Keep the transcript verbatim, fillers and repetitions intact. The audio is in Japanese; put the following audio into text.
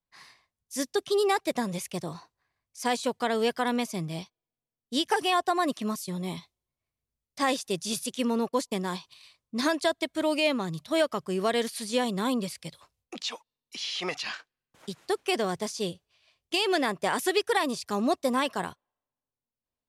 ずっと気になってたんですけど、最初から上から目線で、いい加減頭にきますよね。大して実績も残してない、なんちゃってプロゲーマーにとやかく言われる筋合いないんですけど。ちょ、姫ちゃん。言っとくけど私、ゲームなんて遊びくらいにしか思ってないから。